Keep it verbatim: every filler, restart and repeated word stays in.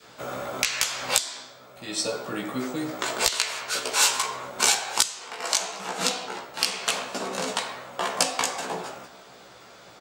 Piece that pretty quickly.